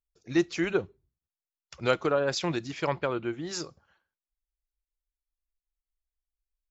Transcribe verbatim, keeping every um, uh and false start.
l'étude de la corrélation des différentes paires de devises